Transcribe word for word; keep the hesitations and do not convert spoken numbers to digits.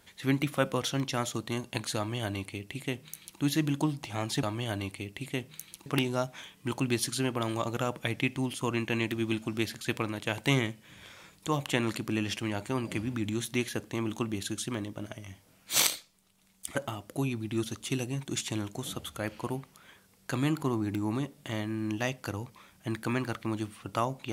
Seventy five percent chance होते हैं exam में आने के, ठीक है। तो इसे बिल्कुल ध्यान से एग्जाम में आने के, ठीक है, पढ़िएगा। बिल्कुल बेसिक से मैं पढ़ाऊँगा। अगर आप आई टी टूल्स और इंटरनेट भी बिल्कुल बेसिक से पढ़ना चाहते हैं तो आप चैनल की प्ले लिस्ट में जाकर उनके भी वीडियोस देख सकते हैं, बिल्कुल बेसिक से मैंने बनाए हैं। आपको ये वीडियोस अच्छी लगें तो इस चैनल को सब्सक्राइब करो, कमेंट करो वीडियो में एंड लाइक करो एंड कमेंट करके मुझे बताओ कि